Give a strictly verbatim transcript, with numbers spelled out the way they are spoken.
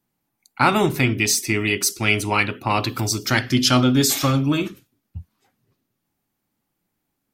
I don't think this theory explains why the particles attract each other this strongly.